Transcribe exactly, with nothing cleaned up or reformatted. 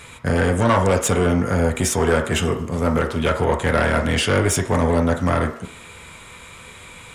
Van, ahol egyszerűen kiszórják, és az emberek tudják, hova kell rájárni, és elviszik. Van, ahol ennek már